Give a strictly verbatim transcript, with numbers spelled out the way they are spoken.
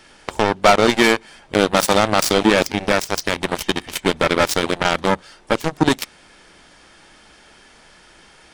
خب برای مثلا مسائلی از این دست هست که اگه مشکلی پیش بیاد برای وسایل مردم و چون پول